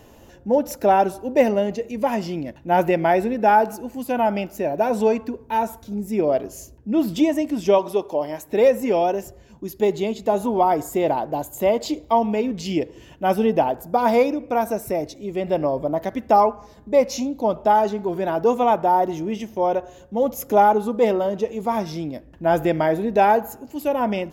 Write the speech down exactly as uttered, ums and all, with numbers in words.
Montes Claros, Uberlândia e Varginha. Nas demais unidades, o funcionamento será das oito às quinze horas. Nos dias em que os jogos ocorrem às treze horas, o expediente das U A S será das sete ao meio-dia, nas unidades Barreiro, Praça sete e Venda Nova na capital, Betim, Contagem, Governador Valadares, Juiz de Fora, Montes Claros, Uberlândia e Varginha. Nas demais unidades, o funcionamento